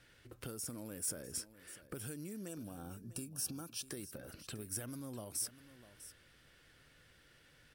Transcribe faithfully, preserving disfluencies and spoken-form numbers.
personal essays, but her new memoir digs much deeper to examine the loss